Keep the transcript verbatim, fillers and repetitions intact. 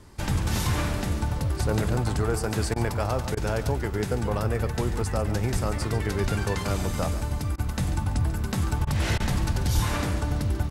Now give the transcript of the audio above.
संगठन से जुड़े संजय सिंह ने कहा, विधायकों के वेतन बढ़ाने का कोई प्रस्ताव नहीं, सांसदों के वेतन का उठाया मुद्दा।